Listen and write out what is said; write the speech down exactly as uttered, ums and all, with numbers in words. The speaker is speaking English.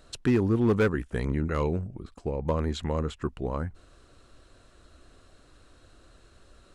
"Be a little of everything, you know," was Clawbonny's modest reply.